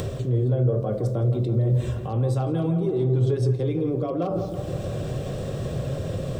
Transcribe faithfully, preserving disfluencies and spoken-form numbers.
New Zealand और पाकिस्तान की टीमें आमने सामने होंगी, एक दूसरे से खेलेंगे मुकाबला।